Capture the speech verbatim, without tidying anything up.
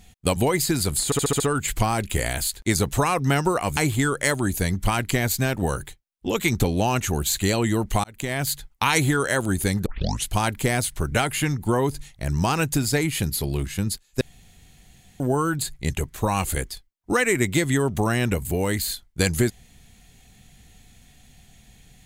The Voices of Search podcast is a proud member of I Hear Everything Podcast Network. Looking to launch or scale your podcast? I Hear Everything delivers podcast production, growth, and monetization solutions that turn words into profit. Ready to give your brand a voice? Then visit